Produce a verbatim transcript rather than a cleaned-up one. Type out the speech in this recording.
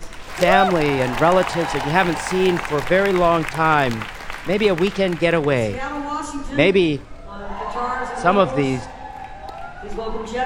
family and relatives that you haven't seen for a very long time. Maybe a weekend getaway. Maybe some of these